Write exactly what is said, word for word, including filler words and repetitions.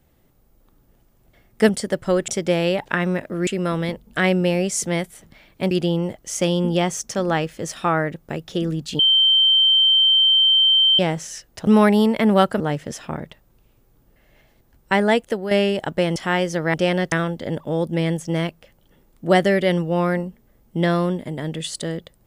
Welcome to the Poet Today. I'm Retreat Moment. I'm Mary Smith, and reading Saying Yes to Life is Hard by Kaylee Jean. Yes, good morning and welcome. Life is hard. I like the way a band ties a bandana around an old man's neck, weathered and worn, known and understood.